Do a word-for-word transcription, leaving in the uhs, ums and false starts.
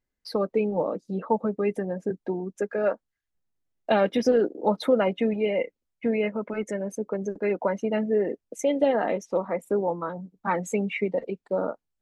锁定我以后会不会真的是读这个，呃，就是我出来就业，就业会不会真的是跟这个有关系？但是现在来说，还是我蛮感兴趣的一个